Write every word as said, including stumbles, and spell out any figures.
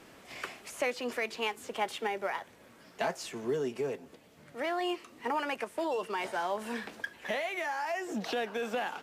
Searching for a chance to catch my breath. That's really good. Really? I don't want to make a fool of myself. Hey, guys, check this out.